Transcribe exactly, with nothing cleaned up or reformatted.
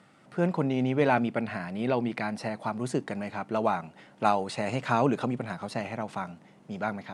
เพื่อนคนนี้นี้เวลามีปัญหานี้เรามีการแชร์ความรู้สึกกันไหมครับระหว่างเราแชร์ให้เขาหรือเขามีปัญหาเขาแชร์ให้เราฟังมีบ้างไหมครับ